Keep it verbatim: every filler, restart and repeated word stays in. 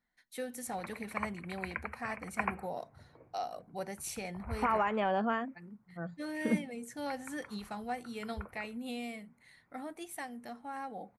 就至少我就可以放在里面，我也不怕等下如果呃我的钱会花完了的话，嗯，对，没错，就是以防万一的那种概念。然后第三的话，我